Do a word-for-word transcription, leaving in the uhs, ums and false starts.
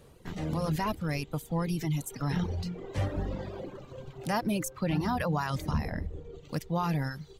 will evaporate before it even hits the ground. That makes putting out a wildfire with water